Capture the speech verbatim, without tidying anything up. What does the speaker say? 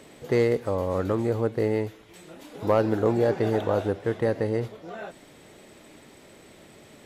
डोंगे होते हैं, बाद में डोंगे आते हैं, बाद में प्लेटें आते हैं।